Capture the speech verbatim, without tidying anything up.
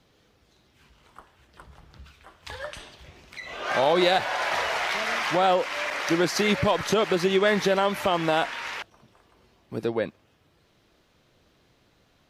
Oh, yeah. Well, the receive popped up. There's a Yuan Jian'an fan there with a win.